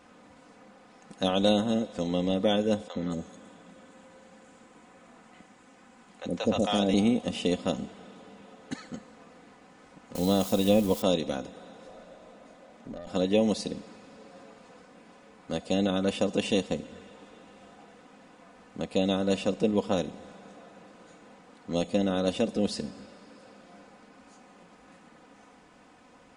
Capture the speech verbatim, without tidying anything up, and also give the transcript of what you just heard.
أعلاها ثم ما بعده ثم اتفق عليه الشيخان وما أخرجه البخاري بعده ما أخرجه مسلم ما كان على شرط الشيخين ما كان على شرط البخاري ما كان على شرط مسلم